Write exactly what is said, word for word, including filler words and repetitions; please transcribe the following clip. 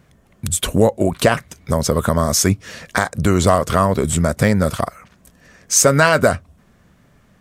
du trois au quatre. Donc, ça va commencer à deux heures trente du matin, notre heure. Sanada.